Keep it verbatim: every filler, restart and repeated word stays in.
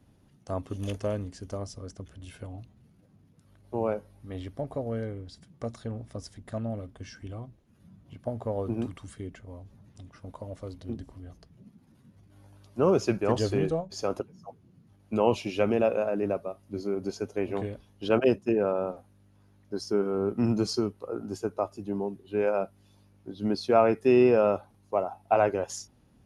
T'as un peu de montagne, et cetera. Ça reste un peu différent. Ouais. Mais j'ai pas encore, ouais, euh, ça fait pas très long, enfin ça fait qu'un an là que je suis là. J'ai pas encore euh, tout Mhm. tout fait, tu vois. Donc je suis encore en phase de découverte. Non, mais c'est T'es bien, déjà venu c'est toi? c'est intéressant. Non, je suis jamais là- allé là-bas, de, ce- de cette Ok. région. Jamais été euh, de, ce, de, ce, de cette partie du monde. J'ai, euh, je me suis arrêté euh, voilà, à la Grèce.